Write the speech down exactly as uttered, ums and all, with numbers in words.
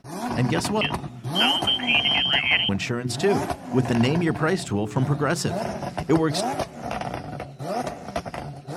And guess what? Insurance too, with the Name Your Price tool from Progressive. It works